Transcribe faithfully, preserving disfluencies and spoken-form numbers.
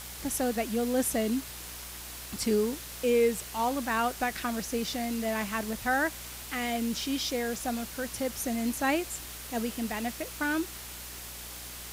episode that you'll listen to is all about that conversation that I had with her, and she shares some of her tips and insights that we can benefit from.